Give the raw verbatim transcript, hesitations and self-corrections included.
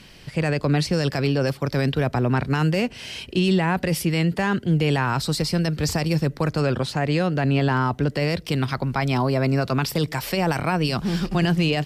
de Comercio del Cabildo de Fuerteventura, Paloma Hernández, y la presidenta de la Asociación de Empresarios de Puerto del Rosario, Daniela Ploteguer, quien nos acompaña hoy, ha venido a tomarse el café a la radio. Buenos días,